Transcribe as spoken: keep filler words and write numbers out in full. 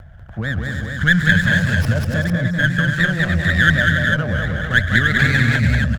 When, when, Quintessence is just setting the essential for your next getaway, like European Union.